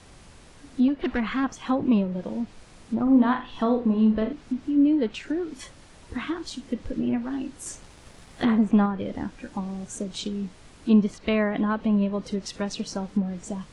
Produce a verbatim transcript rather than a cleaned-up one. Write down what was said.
You could perhaps help me a little. No, not help me, but if you knew the truth, perhaps you could put me to rights." "That is not it, after all," said she, in despair at not being able to express herself more exactly.